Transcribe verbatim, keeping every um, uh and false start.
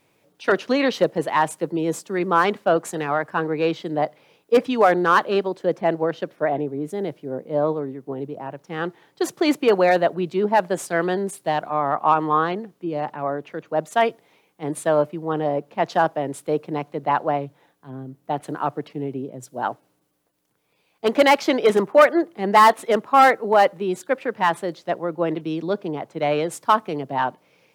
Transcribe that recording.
church leadership has asked of me is to remind folks in our congregation that if you are not able to attend worship for any reason, if you're ill or you're going to be out of town, just please be aware that we do have the sermons that are online via our church website. And so if you want to catch up and stay connected that way, um, that's an opportunity as well. And connection is important, and that's in part what the scripture passage that we're going to be looking at today is talking about.